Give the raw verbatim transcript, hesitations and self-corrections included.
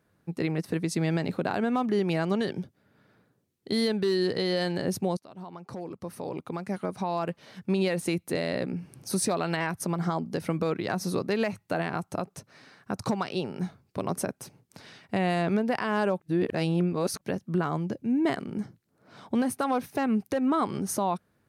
inte rimligt för det finns ju mer människor där, men man blir mer anonym. I en by, i en småstad har man koll på folk och man kanske har mer sitt eh, sociala nät som man hade från början. Alltså så, det är lättare att, att, att komma in på något sätt. Eh, men det är också du är inbrett bland män. Och nästan var femte man sa